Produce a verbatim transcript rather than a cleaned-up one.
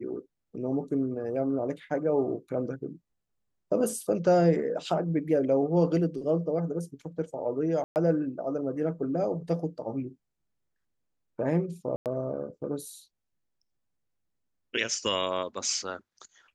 يقول ان هو ممكن يعمل عليك حاجه والكلام ده كله. فبس فانت حقك بيتجاب، لو هو غلط غلطه واحده بس بتروح ترفع قضيه على ال- على المدينه كلها وبتاخد تعويض. فاهم؟ ف- فبس. يا اسطى بس